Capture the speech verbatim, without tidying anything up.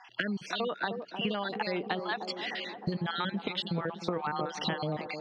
I'm so, I, you know, I, I left the nonfiction work for a while. I was kind of like,